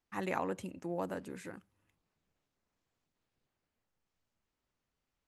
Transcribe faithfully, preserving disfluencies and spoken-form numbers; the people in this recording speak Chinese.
还聊了挺多的，就是